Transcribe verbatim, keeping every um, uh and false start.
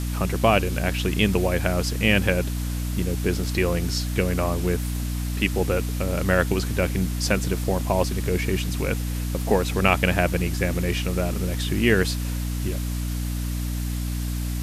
Hunter Biden actually in the White House and had, you know, business dealings going on with people that uh, America was conducting sensitive foreign policy negotiations with. Of course, we're not going to have any examination of that in the next two years. Yeah.